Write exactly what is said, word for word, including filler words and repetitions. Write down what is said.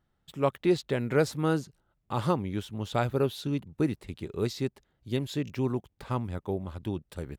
لۄکٹِس ٹینڈرَس منٛز اَہَم یُس مُسافِرو سۭتۍ بٔرِتھ ہٮ۪کہِ ٲسِتھ، ییٚمہِ سۭتۍ جھوٗلُک تھم ہٮ۪کَو محدوٗد تھٲوِتھ۔